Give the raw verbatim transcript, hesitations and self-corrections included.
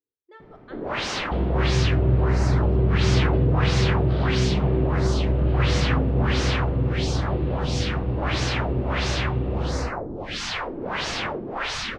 నాకు